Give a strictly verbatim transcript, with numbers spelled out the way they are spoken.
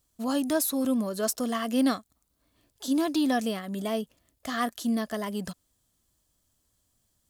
वैध सोरुम हो जस्तो लागेन। किन डिलरले हामीलाई कार किन्नका लागि ध